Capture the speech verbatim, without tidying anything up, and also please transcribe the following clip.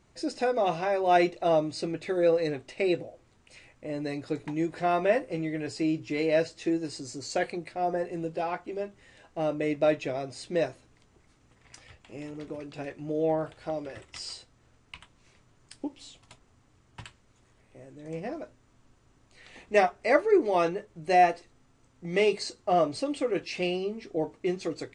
This time I'll highlight um, some material in a table. And then click New Comment, and you're going to see J S two. This is the second comment in the document uh, made by John Smith. And I'm going to go ahead and type more comments. Oops. And there you have it. Now, everyone that makes um, some sort of change or inserts a